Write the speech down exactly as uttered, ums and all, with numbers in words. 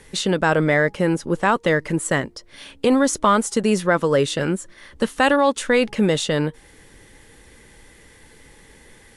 about Americans without their consent. In response to these revelations, the Federal Trade Commission